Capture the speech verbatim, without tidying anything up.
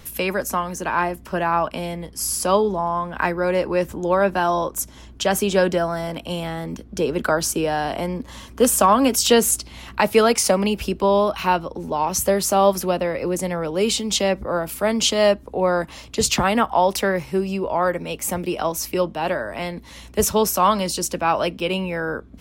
favorite songs that I've put out in so long. I wrote it with Laura Velt, Jessie Jo Dillon, and David Garcia. And this song, it's just, I feel like so many people have lost themselves, whether it was in a relationship or a friendship or just trying to alter who you are to make somebody else feel better. And this whole song is just about like getting your